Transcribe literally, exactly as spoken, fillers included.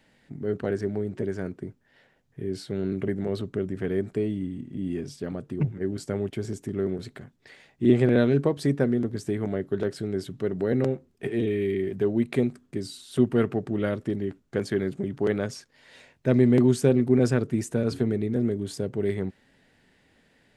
Me parece muy interesante. Es un ritmo súper diferente y, y es llamativo. Me gusta mucho ese estilo de música. Y en general el pop, sí, también lo que usted dijo, Michael Jackson es súper bueno. Eh, The Weeknd, que es súper popular, tiene canciones muy buenas. También me gustan algunas artistas femeninas. Me gusta, por ejemplo,